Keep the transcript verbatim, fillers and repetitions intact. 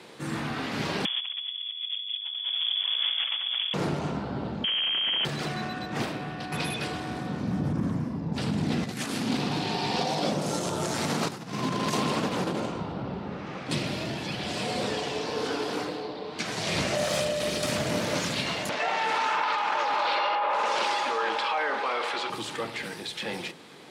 Structure is changing.